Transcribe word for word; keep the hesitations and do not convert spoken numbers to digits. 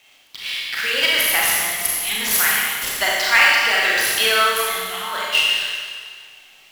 Creative assessments and assignments that tie together skills and knowledge